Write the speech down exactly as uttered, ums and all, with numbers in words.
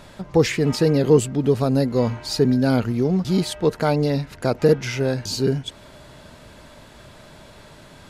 poświęcenie rozbudowanego seminarium i spotkanie w katedrze z